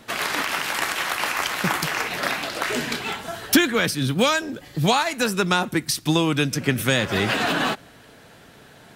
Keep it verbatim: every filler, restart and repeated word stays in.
Two questions. One, why does the map explode into confetti?